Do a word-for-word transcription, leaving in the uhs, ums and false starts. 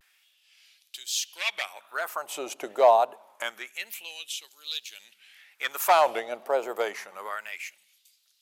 to scrub out references to God and the influence of religion in the founding and preservation of our nation.